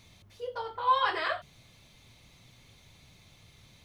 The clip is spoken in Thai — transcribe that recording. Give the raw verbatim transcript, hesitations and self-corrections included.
พี่โตโต้นะ